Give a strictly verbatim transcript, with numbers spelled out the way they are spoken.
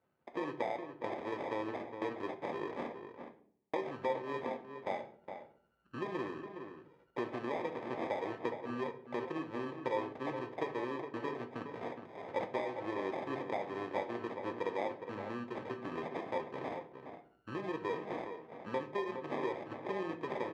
Número dois. Manter